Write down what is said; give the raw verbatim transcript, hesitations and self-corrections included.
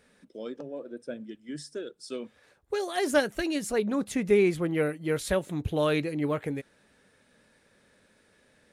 employed a lot of the time. You're used to it. So, well, is that thing? It's like no two days when you're you're self-employed and you work in the